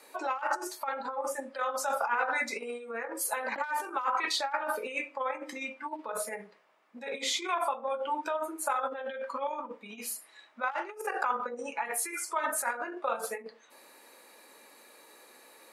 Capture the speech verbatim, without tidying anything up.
Largest fund house in terms of average A U Ms and has a market share of eight point three two percent. The issue of about two thousand seven hundred crore rupees values the company at six point seven percent